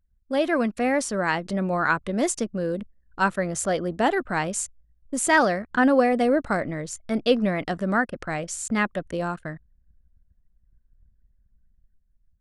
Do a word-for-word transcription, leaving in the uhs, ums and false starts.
Later, when Ferris arrived in a more optimistic mood, offering a slightly better price, the seller, unaware they were partners and ignorant of the market price, snapped up the offer.